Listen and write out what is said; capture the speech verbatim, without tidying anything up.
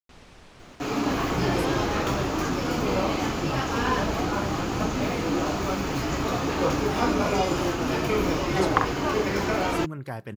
ซึ่งมันกลายเป็น